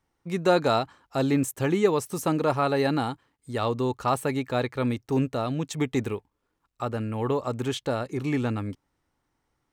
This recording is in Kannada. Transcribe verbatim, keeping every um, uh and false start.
ಗಿದ್ದಾಗ ಅಲ್ಲಿನ್ ಸ್ಥಳೀಯ ವಸ್ತುಸಂಗ್ರಹಾಲಯನ ಯಾವ್ದೋ ಖಾಸಗಿ ಕಾರ್ಯಕ್ರಮ ಇತ್ತೂಂತ ಮುಚ್ಬಿಟಿದ್ರು, ಅದನ್ ನೋಡೋ ಅದೃಷ್ಟ ಇರ್ಲಿಲ್ಲ ನಮ್ಗೆ.